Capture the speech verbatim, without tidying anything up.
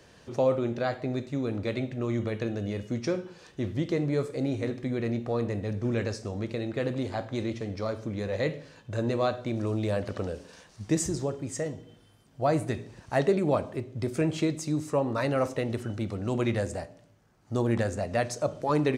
Look forward to interacting with you and getting to know you better in the near future. If we can be of any help to you at any point, then do let us know. Make an incredibly happy, rich and joyful year ahead. Dhanyavad Team Lonely Entrepreneur. This is what we send. Why is that? I'll tell you what, it differentiates you from nine out of ten different people. Nobody does that. Nobody does that. That's a point that